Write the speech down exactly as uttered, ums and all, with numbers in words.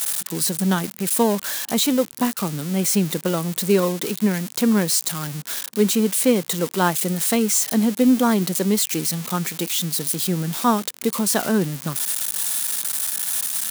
Apples of the night before. As she looked back on them, they seemed to belong to the old ignorant, timorous time, when she had feared to look life in the face, and had been blind to the mysteries and contradictions of the human heart, because her own had not